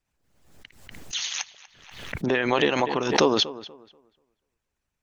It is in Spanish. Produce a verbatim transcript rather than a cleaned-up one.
De memoria no me acuerdo de todos.